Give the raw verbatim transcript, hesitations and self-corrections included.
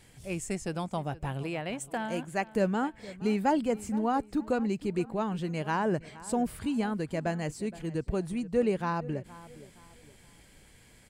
Et c'est ce dont on va parler à l'instant. Exactement. Les Valgatinois, tout comme les Québécois en général, sont friands de cabane à sucre et de produits de l'érable.